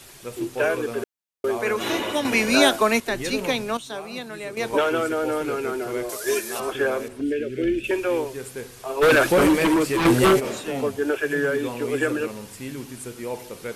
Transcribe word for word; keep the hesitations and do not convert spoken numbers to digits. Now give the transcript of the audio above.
Pero usted convivía con esta chica y no sabía, no le había... No, no, no, no, no, no, no, o sea, me lo fui diciendo ahora, porque no se le había dicho, o sea, me lo...